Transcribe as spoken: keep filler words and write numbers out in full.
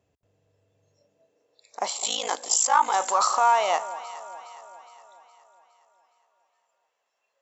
Афина, ты самая плохая